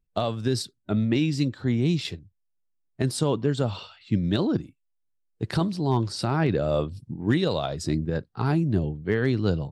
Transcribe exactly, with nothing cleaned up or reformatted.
of this amazing creation. And so there's a humility that comes alongside of realizing that I know very little